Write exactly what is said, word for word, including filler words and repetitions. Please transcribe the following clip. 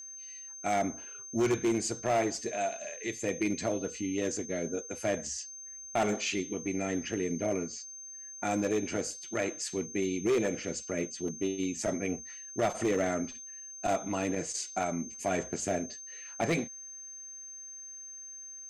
um, would have been surprised uh, if they'd been told a few years ago that the Fed's balance sheet would be nine trillion dollars and that interest rates would be, real interest rates would be something roughly around uh, minus um, five percent. I think